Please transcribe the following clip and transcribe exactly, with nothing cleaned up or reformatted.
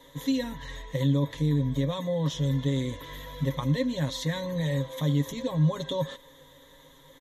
En lo que llevamos de, de pandemia se han eh, fallecido, han muerto